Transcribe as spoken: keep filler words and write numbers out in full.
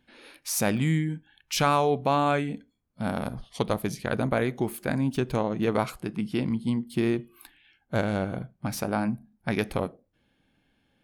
سالو، چاو، بای، خداحافظی کردن برای گفتن این که تا یه وقت دیگه. میگیم که مثلا اگه تا